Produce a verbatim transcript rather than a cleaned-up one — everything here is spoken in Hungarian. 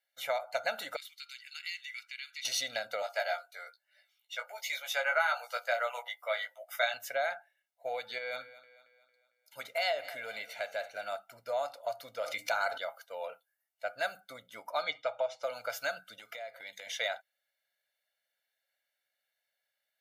Ha, tehát nem tudjuk azt mutatni, hogy na, eddig a teremtés, és innentől a teremtő. És a buddhizmus erre rámutat erre a logikai bukfencre, hogy, hogy elkülöníthetetlen a tudat a tudati tárgyaktól. Tehát nem tudjuk, amit tapasztalunk, azt nem tudjuk elkülöníteni saját.